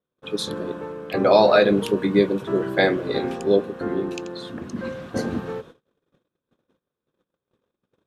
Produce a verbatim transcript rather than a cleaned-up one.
Participate, and all items will be given to her family and local communities.